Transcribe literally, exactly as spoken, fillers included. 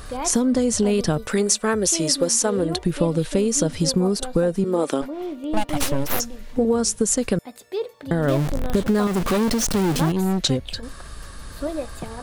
Some days later, Prince Ramesses was summoned before the face of his most worthy mother, who was the second pharaoh, but now the greatest lady in Egypt.